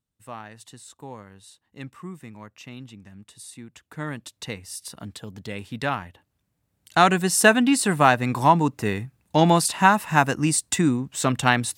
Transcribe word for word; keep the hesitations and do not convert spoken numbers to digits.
revised his scores, improving or changing them to suit current tastes until the day he died. Out of his seventy surviving Grands Beautés, almost half have at least two, sometimes